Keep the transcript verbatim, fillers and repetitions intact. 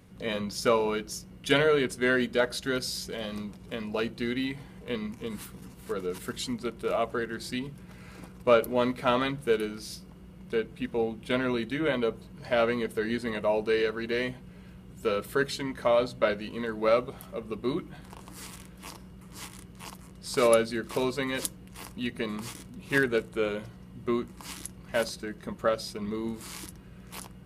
And so it's generally it's very dexterous and, and light duty in, in for the frictions that the operators see. But one comment that is that people generally do end up having if they're using it all day, every day, the friction caused by the inner web of the boot. So as you're closing it, you can hear that the boot has to compress and move